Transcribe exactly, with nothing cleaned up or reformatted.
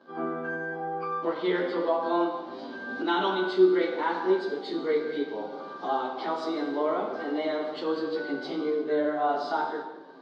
We're here to welcome not only two great athletes, but two great people, uh, Kelsey and Laura, and they have chosen to continue their uh, soccer